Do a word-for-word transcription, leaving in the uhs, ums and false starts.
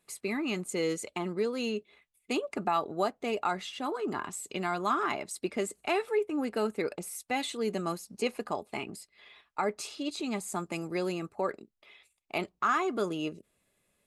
experiences and really think about what they are showing us in our lives, because everything we go through, especially the most difficult things, are teaching us something really important. And I believe